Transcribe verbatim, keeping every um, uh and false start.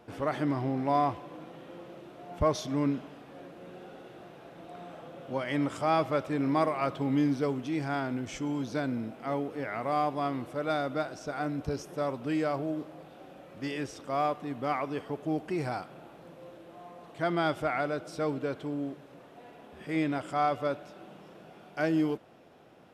رحمه الله: فصل: وإن خافت المرأة من زوجها نشوزا أو إعراضا فلا بأس أن تسترضيه بإسقاط بعض حقوقها، كما فعلت سودة حين خافت أن